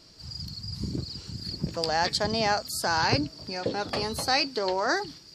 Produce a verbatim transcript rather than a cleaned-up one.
The latch on the outside. You open up the inside door.